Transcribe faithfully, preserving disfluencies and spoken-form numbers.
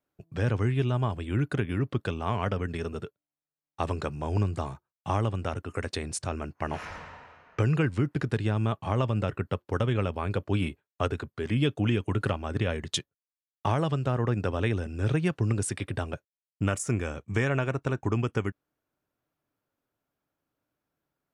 வேற வழியில்லாம அவன் இழுக்கிற இழுப்புக்கெல்லாம் ஆட வேண்டியிருந்தது. அவங்க மௌனம்தான் ஆளவந்தாருக்கு கிடைச்ச இன்ஸ்டால்மெண்ட் பணம். பெண்கள் வீட்டுக்கு தெரியாம ஆளவந்தார்கிட்ட புடவைகளை வாங்க போய் அதுக்கு பெரிய கூலிய கொடுக்கற மாதிரி ஆயிடுச்சு. ஆளவந்தாரோட இந்த வலையில நிறைய பொண்ணுங்க சிக்கிக்கிட்டாங்க. நர்ஸுங்க வேற நகரத்துல குடும்பத்தை விட்டு